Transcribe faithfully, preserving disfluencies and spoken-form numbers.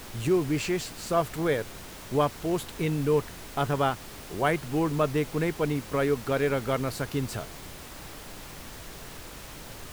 यो विशेष software वा post in note अथवा व्हाइटबोर्डमध्ये कुनै पनि प्रयोग गरेर गर्न सकिन्छ।